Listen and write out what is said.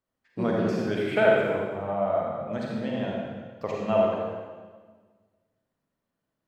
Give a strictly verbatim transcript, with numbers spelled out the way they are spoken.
Многие действительно ощущают его, а, но тем не менее, то, что навык